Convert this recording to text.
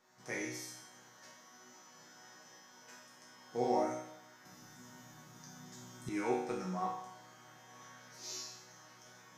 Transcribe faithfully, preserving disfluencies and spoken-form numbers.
paste, or you open them up